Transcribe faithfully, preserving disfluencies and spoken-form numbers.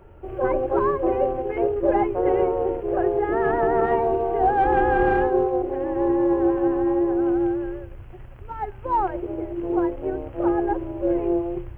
My voice is what you call a freak.